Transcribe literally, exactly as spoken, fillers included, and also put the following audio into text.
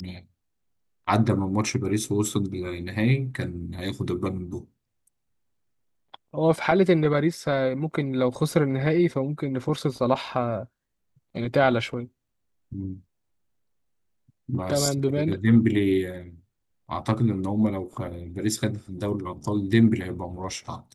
يعني عدى من ماتش باريس ووصل للنهائي كان هياخد البالون دور. هو في حالة إن باريس ممكن لو خسر النهائي فممكن إن فرصة صلاح يعني تعلى شوية. مم. بس كمان بما إن ديمبلي، آه، أعتقد إن هما لو خ- باريس خدت دوري الأبطال ديمبلي هيبقى مرشح.